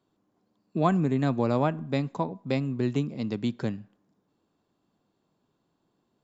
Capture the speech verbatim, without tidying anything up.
One Marina Boulevard Bangkok Bank Building and The Beacon